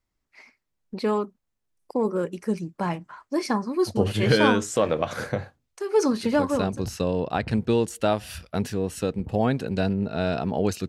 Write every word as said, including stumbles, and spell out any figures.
就过个一个礼拜吧。我在想说，为什么我觉得学校算了吧。对，为什么学 For 校会有这 example, 个？ so I can build stuff until a certain point, and then uh, I'm always looking